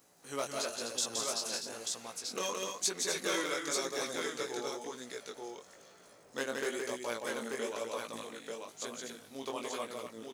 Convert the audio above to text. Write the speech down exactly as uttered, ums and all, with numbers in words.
hyvät asiat tuossa matsissa? No, no se mikä sitä yllättää on kuitenkin, että kun meidän pelitapa ja meidän pelitapa on pelaat, sen muutaman osan